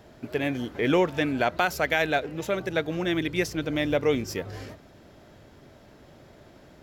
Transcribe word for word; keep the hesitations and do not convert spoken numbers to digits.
tener el orden, la paz acá, en la, no solamente en la comuna de Melipilla, sino también en la provincia.